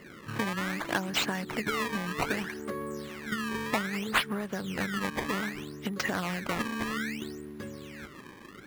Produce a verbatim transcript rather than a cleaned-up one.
and was our psychic nature, and these rhythm and rapport into our depth.